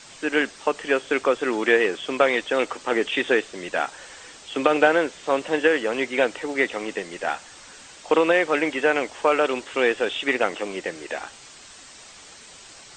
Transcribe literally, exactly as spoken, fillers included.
를 퍼뜨렸을 것을 우려해 순방 일정을 급하게 취소했습니다. 순방단은 성탄절 연휴 기간 태국에 격리됩니다. 코로나에 걸린 기자는 쿠알라룸푸르에서 십 일간 격리됩니다.